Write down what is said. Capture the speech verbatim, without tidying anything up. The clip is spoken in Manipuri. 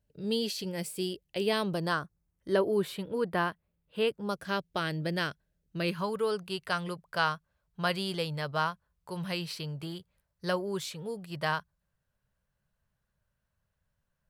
ꯃꯤꯁꯤꯡ ꯑꯁꯤ ꯑꯌꯥꯝꯕꯅ ꯂꯧꯎ ꯁꯤꯡꯎꯗ ꯍꯦꯛ ꯃꯈꯥ ꯄꯥꯟꯕꯅ ꯃꯩꯍꯧꯔꯣꯜꯒꯤ ꯀꯥꯡꯂꯨꯞꯀ ꯃꯔꯤ ꯂꯩꯅꯕ ꯀꯨꯝꯍꯩꯁꯤꯡꯗꯤ ꯂꯧꯎ ꯁꯤꯡꯎꯒꯤꯗ